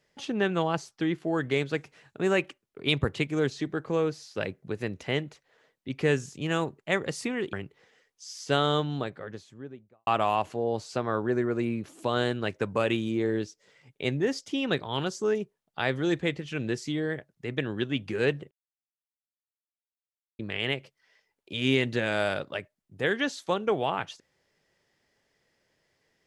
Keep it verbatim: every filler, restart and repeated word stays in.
watching them the last three, four games, like, I mean, like, in particular, super close, like, with intent, because, you know, as soon as some, like, are just really god-awful, some are really, really fun, like the Buddy years, and this team, like, honestly, I've really paid attention to them this year. They've been really good, manic, and, uh, like, they're just fun to watch.